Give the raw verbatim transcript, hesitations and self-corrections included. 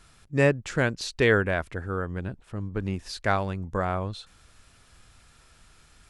Ned Trent stared after her a minute from beneath scowling brows.